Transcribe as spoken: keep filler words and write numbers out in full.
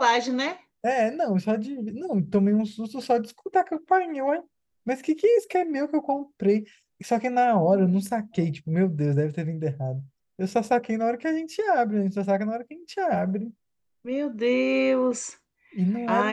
Laje, né? É, não, só de. Não, tomei um susto só de escutar a campainha, ué. Mas o que que é isso que é meu que eu comprei? Só que na hora eu não saquei, tipo, meu Deus, deve ter vindo errado. Eu só saquei na hora que a gente abre, a gente só saca na hora que a gente abre. Meu Deus. E não era. Ai,